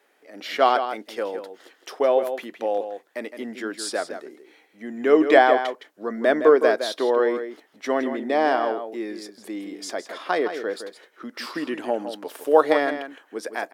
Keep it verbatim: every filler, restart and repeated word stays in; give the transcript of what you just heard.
and shot and killed twelve people and injured seventy. You no doubt remember that story. Joining me now is the psychiatrist who treated Holmes beforehand, was at